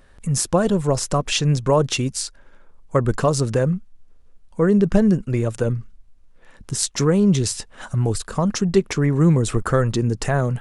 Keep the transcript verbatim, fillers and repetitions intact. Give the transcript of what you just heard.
in spite of Rostopchin's broadsheets, or because of them, or independently of them. The strangest and most contradictory rumors were current in the town.